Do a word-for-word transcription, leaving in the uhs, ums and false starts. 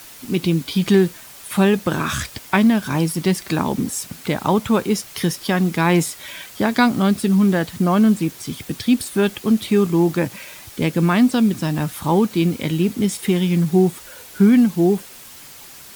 mit dem Titel Vollbracht, eine Reise des Glaubens. Der Autor ist Christian Geis, Jahrgang neunzehnhundertneunundsiebzig, Betriebswirt und Theologe, der gemeinsam mit seiner Frau den Erlebnisferienhof Höhenhof